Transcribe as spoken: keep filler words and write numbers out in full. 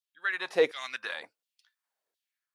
You're ready to take on the day.